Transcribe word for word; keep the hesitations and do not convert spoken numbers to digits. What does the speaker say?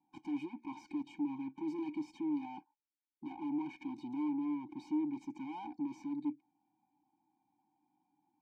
partagé parce que tu m'aurais posé la question il y a, il y a un mois, je t'aurais dit non, non, impossible, et cetera. Mais c'est vrai que depuis